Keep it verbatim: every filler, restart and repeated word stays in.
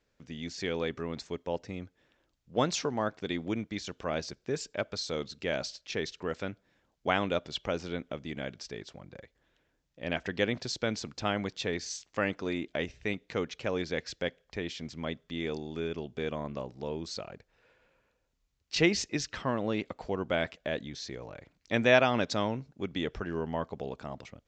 of the U C L A Bruins football team, once remarked that he wouldn't be surprised if this episode's guest, Chase Griffin, wound up as president of the United States one day. And after getting to spend some time with Chase, frankly, I think Coach Kelly's expectations might be a little bit on the low side. Chase is currently a quarterback at U C L A, and that on its own would be a pretty remarkable accomplishment.